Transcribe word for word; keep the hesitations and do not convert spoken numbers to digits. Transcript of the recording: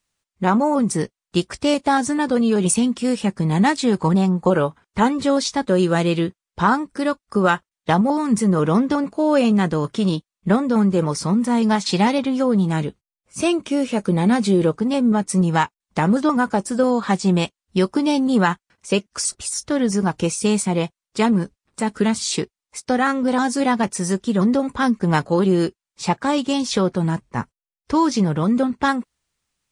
ラモーンズ、ディクテーターズなどによりせんきゅうひゃくななじゅうごねん頃誕生したと言われるパンクロックはラモーンズのロンドン公演などを機にロンドンでも存在が知られるようになる。せんきゅうひゃくななじゅうろくねん末にはダムドが活動を始め、翌年にはセックスピストルズが結成され、ジャム、ザ・クラッシュ、ストラングラーズらが続きロンドンパンクが交流、社会現象となった。当時のロンドンパンク